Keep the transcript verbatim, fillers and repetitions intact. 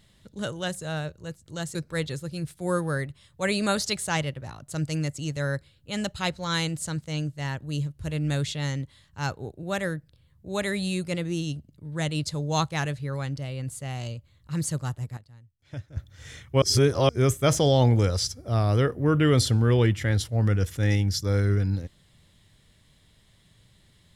less uh, let's less with bridges. Looking forward, what are you most excited about? Something that's either in the pipeline, something that we have put in motion. Uh, what are what are you going to be ready to walk out of here one day and say, I'm so glad that got done? Well, so that's a long list. Uh, there, we're doing some really transformative things, though, and